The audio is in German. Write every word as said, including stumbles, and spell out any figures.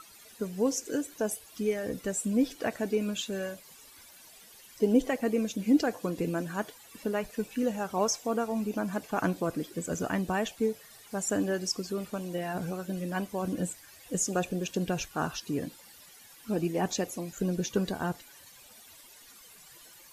bewusst ist, dass dir das nicht-akademische, den nicht-akademischen Hintergrund, den man hat, vielleicht für viele Herausforderungen, die man hat, verantwortlich ist. Also ein Beispiel, was da in der Diskussion von der Hörerin genannt worden ist, ist zum Beispiel ein bestimmter Sprachstil oder die Wertschätzung für eine bestimmte Art